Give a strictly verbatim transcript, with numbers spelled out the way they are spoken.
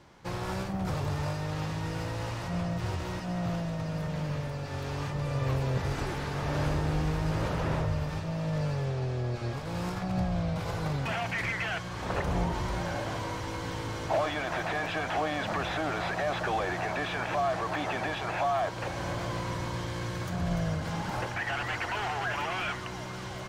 Attention, please. Pursuit is escalated. Condition five. Repeat, condition five. I gotta make a move or we're gonna lose him.